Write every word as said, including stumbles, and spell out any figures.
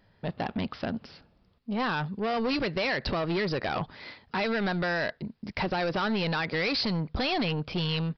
if that makes sense. Yeah. Well, we were there twelve years ago. I remember because I was on the inauguration planning team